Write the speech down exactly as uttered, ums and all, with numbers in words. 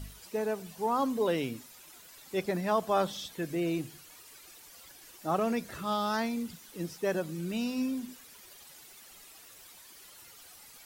instead of grumbling. It can help us to be not only kind instead of mean,